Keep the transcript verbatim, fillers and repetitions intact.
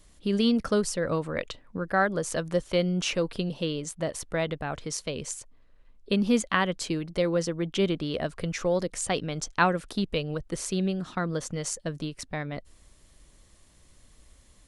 He leaned closer over it, regardless of the thin, choking haze that spread about his face. In his attitude there was a rigidity of controlled excitement out of keeping with the seeming harmlessness of the experiment.